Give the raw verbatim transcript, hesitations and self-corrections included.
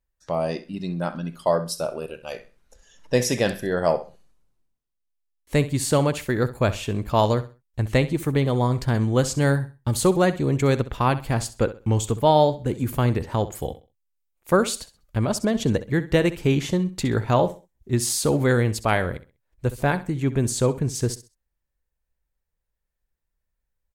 by eating that many carbs that late at night. Thanks again for your help. Thank you so much for your question, caller. And thank you for being a longtime listener. I'm so glad you enjoy the podcast, but most of all, that you find it helpful. First, I must mention that your dedication to your health is so very inspiring. The fact that you've been so consistent